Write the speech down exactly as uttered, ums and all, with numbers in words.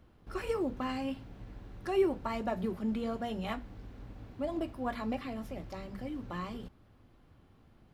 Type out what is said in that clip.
ก็อยู่ไปก็อยู่ไปแบบอยู่คนเดียวไปอย่างเงี้ยไม่ต้องไปกลัวทำให้ใครเขาเสียใจมันก็อยู่ไป